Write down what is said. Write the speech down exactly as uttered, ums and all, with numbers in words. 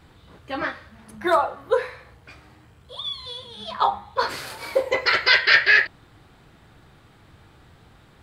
Come on. Girl. Oh.